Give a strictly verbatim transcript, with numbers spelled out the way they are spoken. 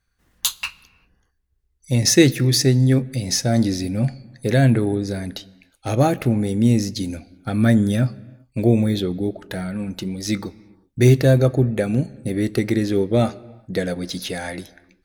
Ensi ekyuse nnyo ensangi zino era ndowooza nti abaatuuma emyezi gino amannya ng'omwezi ogwokutaano nti muzigo beetaaga kuddamu ne beetegereza oba ddala bwe kikyali.